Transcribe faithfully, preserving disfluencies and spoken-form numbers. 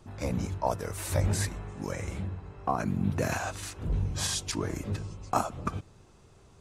any other fancy way. I'm deaf. Straight up.